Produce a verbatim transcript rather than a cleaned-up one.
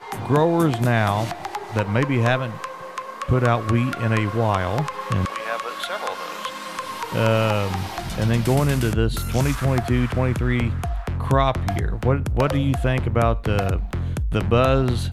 growers now that maybe haven't put out wheat in a while, and we have several of those, um, and then going into this twenty twenty-two twenty-three crop year, what what do you think about the the buzz